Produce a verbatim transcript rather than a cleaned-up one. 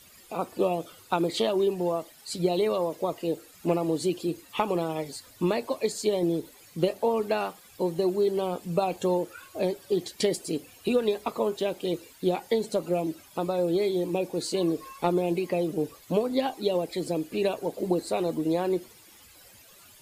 akiwa ameshare wimbo wa Sijalewa wa kwake mwanamuziki Harmonize. Michael Essien, the order of the winner battle uh, it tested. Hiyo ni account yake ya Instagram ambayo yeye Michael Essien ameandika hivyo. Moja ya wacheza mpira wakubwa sana duniani